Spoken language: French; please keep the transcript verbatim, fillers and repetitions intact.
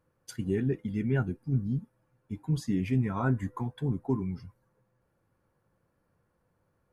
Industriel, il est maire de Pougny et conseiller général du canton de Collonges.